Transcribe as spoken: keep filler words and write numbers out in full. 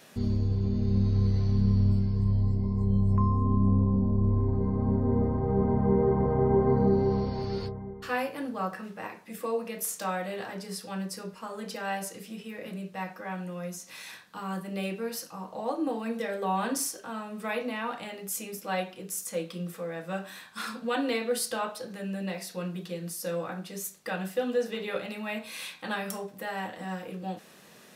Hi and welcome back. Before we get started, I just wanted to apologize if you hear any background noise. Uh, the neighbors are all mowing their lawns um, right now, and it seems like it's taking forever. One neighbor stopped and then the next one begins, so I'm just gonna film this video anyway, and I hope that uh, it won't